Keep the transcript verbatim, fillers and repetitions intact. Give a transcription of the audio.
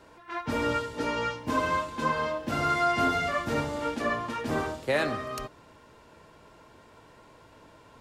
Ken.